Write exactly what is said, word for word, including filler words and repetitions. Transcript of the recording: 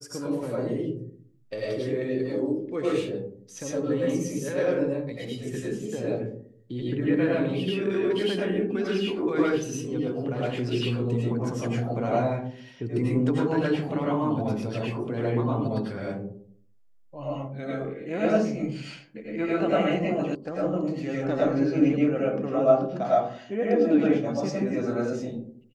que eu não falei é que eu, poxa, sendo bem sincero, né? A gente tem que ser sincero. E, primeiramente, eu gostaria de coisas que eu gosto, assim, eu vou comprar coisas que eu não tenho condição de comprar. Eu tenho muita vontade de comprar uma moto, então acho que eu compraria uma moto, cara. Bom, eu, eu assim, eu, eu também tenho tanto muito dinheiro, talvez eu iria para o lado do carro. Eu já tive dois, com certeza, mas assim,